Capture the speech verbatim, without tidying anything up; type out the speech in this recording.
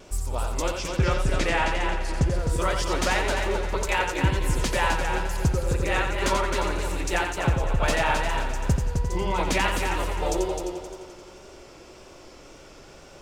Ночью трёх загрянет, срочно дай на круг, пока двинется пятый. Загрянки органы следят я по порядку. Магазин на полу.